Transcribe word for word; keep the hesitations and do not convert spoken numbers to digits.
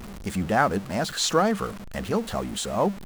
If you doubt it, ask Stryver, and he'll tell you so.